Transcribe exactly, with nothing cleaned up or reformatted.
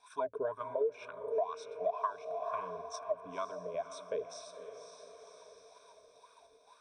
flicker of emotion crossed the harsh planes of the other man's face.